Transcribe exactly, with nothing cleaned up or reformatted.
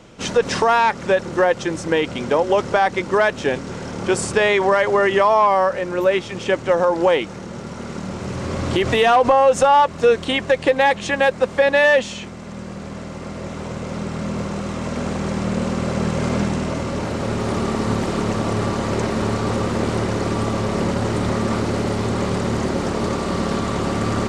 The track that Gretchen's making. Don't look back at Gretchen. Just stay right where you are in relationship to her wake. Keep the elbows up to keep the connection at the finish.